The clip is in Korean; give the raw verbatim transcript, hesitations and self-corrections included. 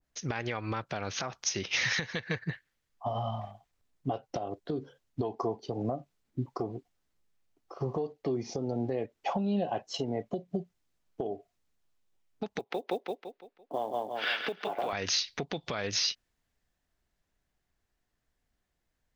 많이 엄마 아빠랑 싸웠지. 아, 맞다. 또, 너 그거 기억나? 그, 그것도 있었는데, 평일 아침에 뽀뽀뽀. 뽀뽀뽀뽀뽀뽀뽀뽀. 어, 어, 어, 뽀뽀뽀 알아? 알지? 뽀뽀뽀 알지?